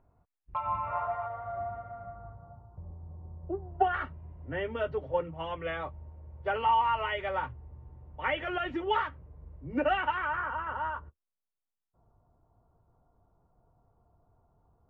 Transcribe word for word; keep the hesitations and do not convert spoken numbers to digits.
บ้าในเมื่อทุกคนพร้อมแล้วจะรออะไรกันล่ะไปกันเลยสิวะ